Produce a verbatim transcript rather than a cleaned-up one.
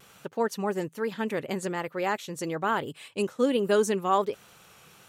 Supports more than three hundred enzymatic reactions in your body, including those involved in